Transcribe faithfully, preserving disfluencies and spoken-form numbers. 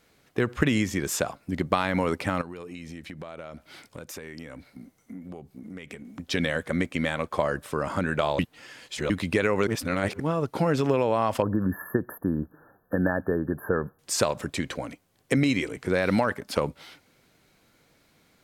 They're pretty easy to sell. You could buy them over the counter real easy. If you bought a, let's say, you know, we'll make it generic, a Mickey Mantle card for one hundred dollars. You could get it over this, and they're like, well, the corner's a little off. I'll give you sixty. And that day you could serve, sell it for two twenty immediately because they had a market. So